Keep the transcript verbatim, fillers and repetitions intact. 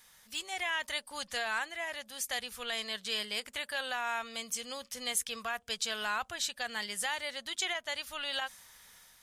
Vinerea trecută, ANRE a redus tariful la energie electrică, l-a menținut neschimbat pe cel la apă și canalizare. Reducerea tarifului la